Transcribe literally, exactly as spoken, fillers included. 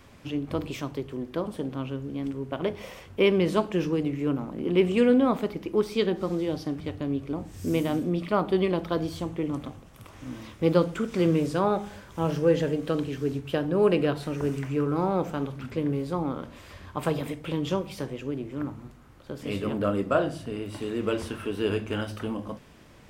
J'ai une tante qui chantait tout le temps, c'est le temps que je viens de vous parler, et mes oncles jouaient du violon. Les violonneux, en fait, étaient aussi répandus à Saint-Pierre qu'à Miquelon, mais la, Miquelon a tenu la tradition plus longtemps. Mais dans toutes les maisons, j'avais une tante qui jouait du piano, les garçons jouaient du violon, enfin, dans toutes les maisons, euh, enfin, il y avait plein de gens qui savaient jouer du violon. Ça, et sûr. Donc, dans les bals, c'est, c'est, les bals se faisaient avec quel instrument?